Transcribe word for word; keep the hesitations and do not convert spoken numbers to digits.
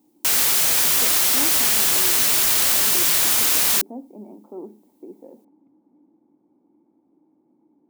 in enclosed spaces.